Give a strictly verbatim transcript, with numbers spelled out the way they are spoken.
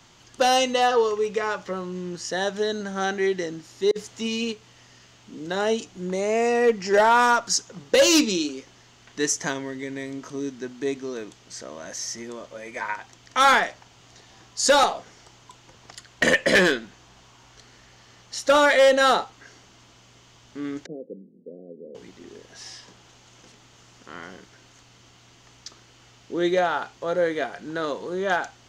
find out what we got from seven hundred fifty Nightmare Drops. Baby! This time we're going to include the big loot. So let's see what we got. Alright. So. Starting up. I'm talking about while we do this. Alright. We got, what do we got? No, we got